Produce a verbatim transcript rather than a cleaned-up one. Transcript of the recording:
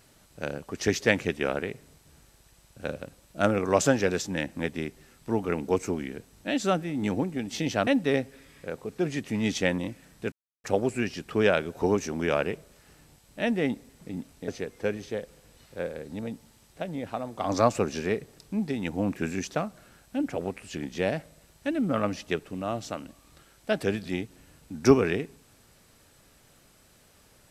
그 제시된 캐디아리 아메리카 로스앤젤레스네 내디 프로그램 고추기 엔사디 일본군 신샤인데 그 뜻이 뒤니 전에 저부수지 도야 그거 중요하리 근데 이제 더리세 님은 단이 하나만 강상 소리지 근데 일본 교주시다 한 저부터 이제 근데 면함식 때부터 나왔었네 다 더리디 주버리